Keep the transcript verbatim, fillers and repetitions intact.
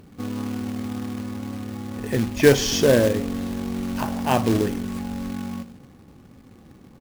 and just say, I, I believe.